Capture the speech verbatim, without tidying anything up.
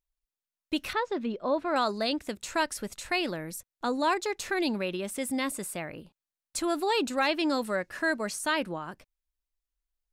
Because of the overall length of trucks with trailers, a larger turning radius is necessary. To avoid driving over a curb or sidewalk,